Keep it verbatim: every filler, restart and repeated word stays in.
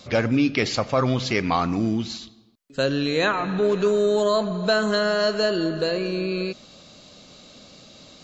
गर्मी के सफरों से मानूस। फल्यअबुदू रब्ब हाज़ल बैत,